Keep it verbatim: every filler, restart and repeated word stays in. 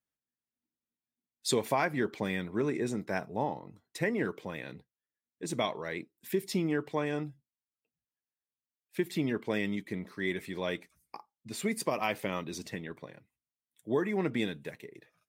So a five-year plan really isn't that long. ten-year plan is about right. fifteen-year plan, fifteen-year plan you can create if you like. The sweet spot I found is a ten-year plan. Where do you want to be in a decade?